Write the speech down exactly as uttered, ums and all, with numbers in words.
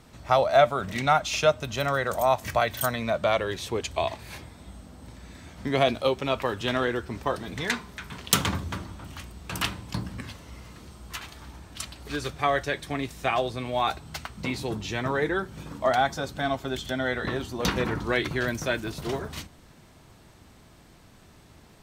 However, do not shut the generator off by turning that battery switch off. We can go ahead and open up our generator compartment here. It is a PowerTech twenty thousand watt diesel generator. Our access panel for this generator is located right here inside this door.